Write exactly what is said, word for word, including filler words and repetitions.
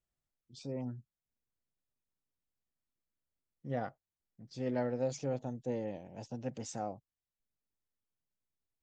Sí, ya. Sí, la verdad es que bastante, bastante pesado.